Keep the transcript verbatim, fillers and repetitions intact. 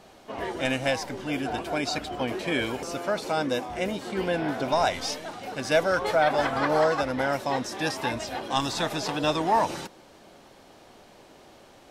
And it has completed the twenty-six point two. It's the first time that any human device has ever traveled more than a marathon's distance on the surface of another world.